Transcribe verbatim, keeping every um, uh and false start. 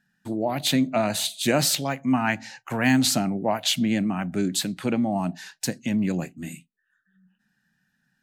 watching us just like my grandson watched me in my boots and put them on to emulate me.